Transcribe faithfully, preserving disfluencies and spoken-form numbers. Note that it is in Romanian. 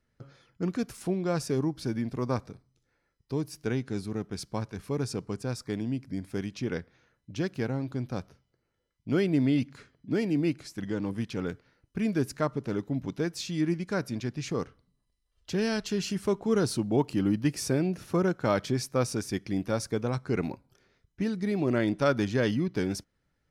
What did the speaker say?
încât funga se rupse dintr-o dată. Toți trei căzură pe spate, fără să pățească nimic din fericire. Jack era încântat. Nu-i nimic, nu-i nimic, strigă novicele. Prindeți capetele cum puteți și ridicați încetișor. Ceea ce și făcură sub ochii lui Dick Sand, fără ca acesta să se clintească de la cârmă. Pilgrim înainta deja iute în